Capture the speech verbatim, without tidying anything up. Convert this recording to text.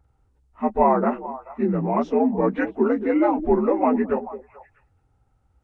அப்பாடா, இந்த மாசம் பட்ஜெட்குள்ள எல்லா பொருளும் வாங்கிட்டோம்.